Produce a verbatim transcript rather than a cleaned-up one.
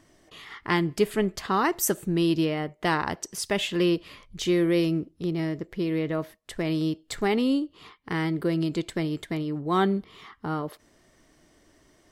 and different types of media that, especially during, you know, the period of twenty twenty and going into twenty twenty-one, uh,